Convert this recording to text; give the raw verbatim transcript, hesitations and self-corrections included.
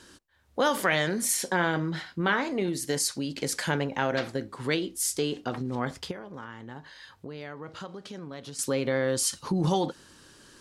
Well, friends, um, my news this week is coming out of the great state of North Carolina, where Republican legislators who hold